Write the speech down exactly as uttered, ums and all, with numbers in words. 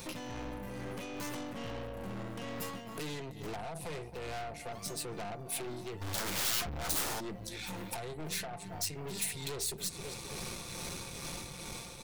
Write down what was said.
Im Laufe der schwarzen Soldatenfliege die Eigenschaften ziemlich viele Substanzen